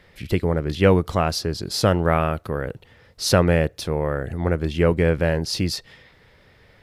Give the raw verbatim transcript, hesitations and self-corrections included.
if you've taken one of his yoga classes at Sunrock or at Summit or in one of his yoga events, he's